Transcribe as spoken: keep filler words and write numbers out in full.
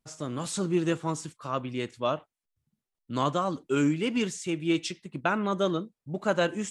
nasıl bir defansif kabiliyet var? Nadal öyle bir seviyeye çıktı ki ben Nadal'ın bu kadar üst